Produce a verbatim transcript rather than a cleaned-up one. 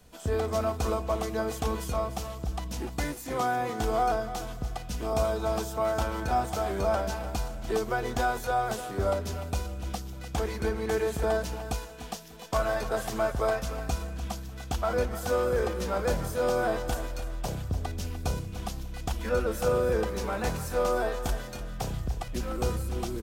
She's gonna pull up on me, then we smoke some. You pretty when you are. Your eyes are smiling, that's why you are. Your body dance how she are. Body baby, no they sweat. When I touch my butt, my baby so heavy, my baby so wet. You look so heavy, my neck is so wet. You look so heavy.